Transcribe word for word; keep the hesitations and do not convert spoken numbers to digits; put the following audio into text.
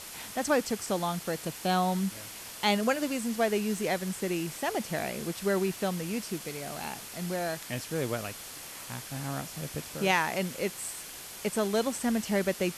That's why it took so long for it to film. Yeah. And one of the reasons why they use the Evans City Cemetery, which where we filmed the YouTube video at, and where and it's really what like half an hour outside of Pittsburgh. Yeah, and it's it's a little cemetery, but they